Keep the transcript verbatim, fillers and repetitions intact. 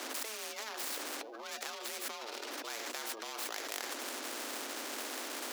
saying yes with an L G phone. Like, that's lost right there.